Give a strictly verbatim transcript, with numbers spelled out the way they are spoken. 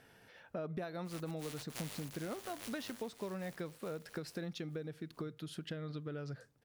а, бягам, за да мога да се концентрирам. Това беше по-скоро някакъв а, такъв страничен бенефит, който случайно забелязах.